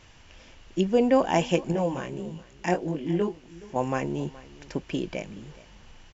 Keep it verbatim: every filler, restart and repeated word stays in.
even though I had no money I would look for money to pay them